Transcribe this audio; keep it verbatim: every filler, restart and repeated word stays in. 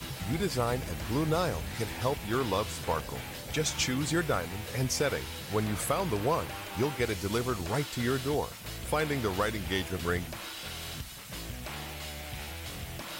UDesign and Blue Nile can help your love sparkle. Just choose your diamond and setting. When you found the one, you'll get it delivered right to your door. Finding the right engagement ring